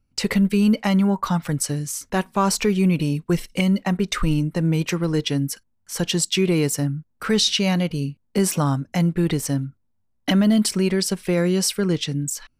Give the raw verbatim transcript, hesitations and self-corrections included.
to convene annual conferences that foster unity within and between the major religions such as Judaism, Christianity, Islam, and Buddhism. Eminent leaders of various religions